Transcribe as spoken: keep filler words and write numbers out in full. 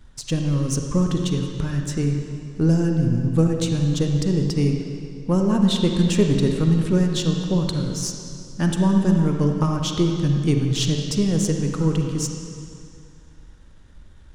This general was a prodigy of piety, learning, virtue and gentility, well lavishly contributed from influential quarters, and one venerable archdeacon even shed tears in recording his